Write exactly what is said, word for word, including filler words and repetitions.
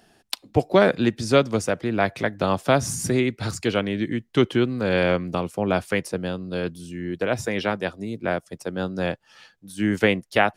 Pourquoi l'épisode va s'appeler La claque d'en face? C'est parce que j'en ai eu toute une, euh, dans le fond, la fin de semaine euh, du, de la Saint-Jean dernier, de la fin de semaine euh, du vingt-quatre